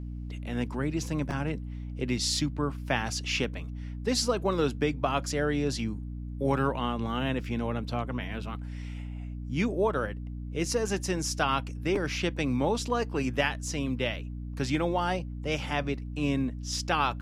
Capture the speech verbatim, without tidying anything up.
And the greatest thing about it, it is super fast shipping. This is like one of those big box areas you order online, if you know what I'm talking about, Amazon. You order it. It says it's in stock. They are shipping most likely that same day. Because you know why? They have it in stock